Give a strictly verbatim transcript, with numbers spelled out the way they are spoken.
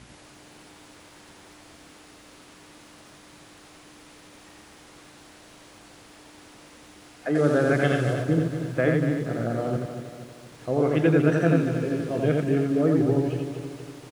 ايوه ده ده كان التقييم تعبني انا انا هو الوحيد اللي دخل القضيه في الاي بي اي وهو مش